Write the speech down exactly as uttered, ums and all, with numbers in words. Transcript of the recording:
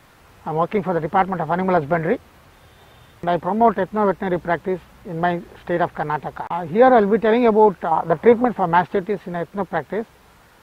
I'm working for the Department of Animal Husbandry and I promote ethno-veterinary practice in my state of Karnataka. Uh, here I will be telling about uh, the treatment for mastitis in ethno practice.